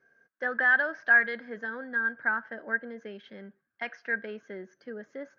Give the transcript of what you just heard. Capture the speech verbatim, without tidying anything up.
Delgado started his own non-profit organization, Extra Bases, to assist